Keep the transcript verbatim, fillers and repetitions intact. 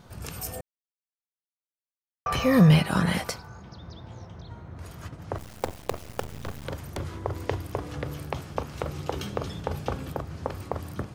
Pyramid on it.